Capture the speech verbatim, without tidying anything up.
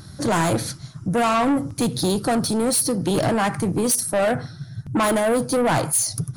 life, Brown-Trickey continues to be an activist for minority rights.